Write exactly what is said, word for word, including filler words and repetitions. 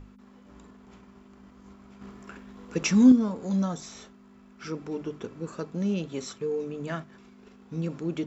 Почему у нас же будут выходные, если у меня не будет